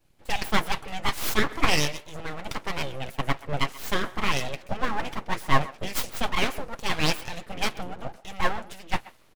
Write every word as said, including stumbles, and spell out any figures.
que ele fazia comida só pra ele, em uma única panelinha. Ele fazia comida só pra ele, uma única porção. E se sobrasse um pouquinho a mais, ele comia tudo e não dividia